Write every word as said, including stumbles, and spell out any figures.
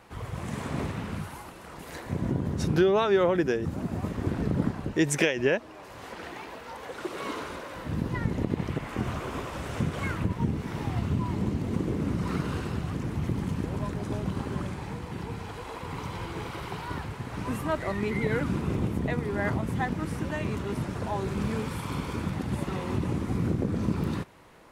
So do you love your holiday? It's great, yeah? It's not only here, it's everywhere. On Cyprus today it was all news.